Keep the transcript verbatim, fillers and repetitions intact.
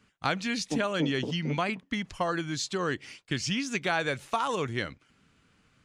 I'm just telling you, he might be part of the story because he's the guy that followed him.